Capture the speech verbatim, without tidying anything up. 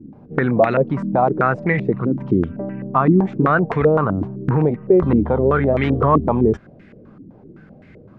Film बाला की star cast ने शिरकत की। आयुष्मान खुराना, भूमि पेडनेकर और यामी गौतम ने